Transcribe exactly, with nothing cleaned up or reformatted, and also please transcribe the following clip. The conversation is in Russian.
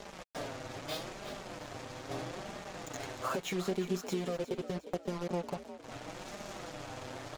Хочу зарегистрировать ребят по уроку.